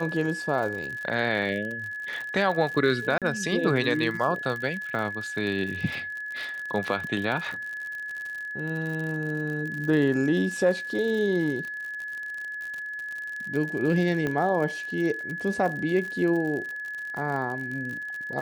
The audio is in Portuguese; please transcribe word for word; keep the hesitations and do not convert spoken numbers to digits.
que eles fazem. É. Tem alguma curiosidade assim do reino animal também pra você compartilhar? Hum, delícia, acho que do, do reino animal, acho que tu sabia que o a,